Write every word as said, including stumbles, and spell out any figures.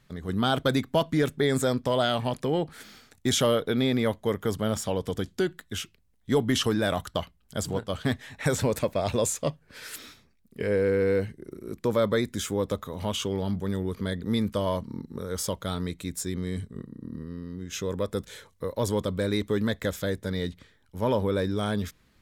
hogy már pedig papírpénzen található, és a néni akkor közben ezt hallottad, hogy tök, és jobb is, hogy lerakta. Ez volt a, ez volt a válasza. Továbbá itt is voltak hasonlóan bonyolult, meg mint a Szakál Miki című műsorban. Tehát az volt a belépő, hogy meg kell fejteni egy valahol egy lány